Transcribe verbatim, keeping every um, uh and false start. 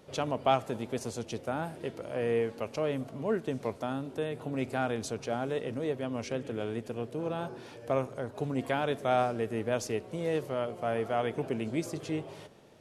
Facciamo parte di questa società e, e perciò è molto importante comunicare il sociale e noi abbiamo scelto la letteratura per comunicare tra le diverse etnie, tra i vari gruppi linguistici.